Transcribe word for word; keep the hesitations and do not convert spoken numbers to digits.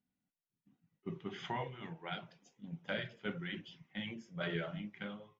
A performer wrapped in tight fabric hangs by her ankle